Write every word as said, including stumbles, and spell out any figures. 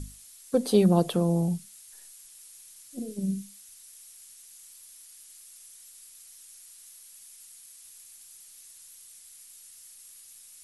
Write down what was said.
그치, 맞아. 음,